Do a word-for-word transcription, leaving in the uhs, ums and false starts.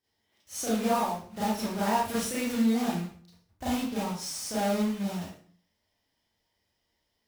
So y'all, that's a wrap for season one. Thank y'all so much.